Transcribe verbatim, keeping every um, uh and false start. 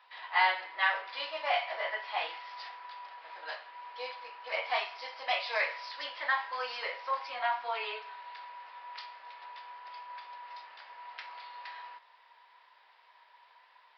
Um, now, do give it a bit of a taste. Let's have a look. Give, give it a taste just to make sure it's sweet enough for you, it's salty enough for you.